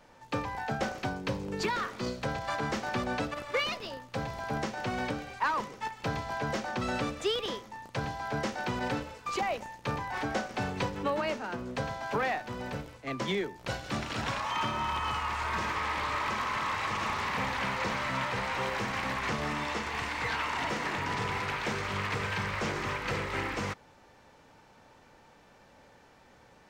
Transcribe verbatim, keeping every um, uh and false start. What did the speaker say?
Josh! Randy! Albert! Dee Dee! Chase! Moeva! Fred! And you.